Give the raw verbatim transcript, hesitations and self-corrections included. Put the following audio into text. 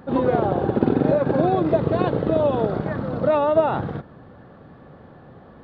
Fonda, cazzo! Brava!